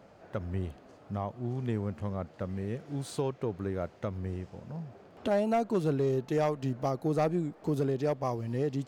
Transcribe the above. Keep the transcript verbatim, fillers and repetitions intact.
Tame, now U Neventonga Tame, U so Toblega Tame, Bono. Taina Cozale, the out the Bacosabi Cozale Bawene, the